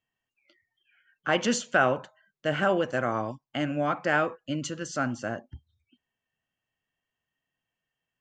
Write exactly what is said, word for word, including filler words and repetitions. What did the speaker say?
I just felt the hell with it all and walked out into the sunset.